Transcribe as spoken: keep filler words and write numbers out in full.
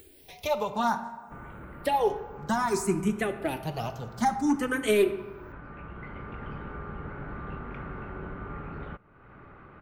แค่บอกว่าเจ้าได้สิ่งที่เจ้าปรารถนาเถิดแค่พูดเท่านั้นเอง